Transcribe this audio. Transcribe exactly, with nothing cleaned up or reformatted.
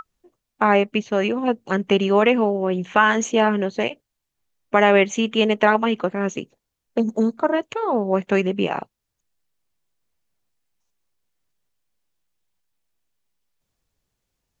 a episodios a- anteriores o a infancias, no sé, para ver si tiene traumas y cosas así. ¿Es, es correcto o estoy desviada?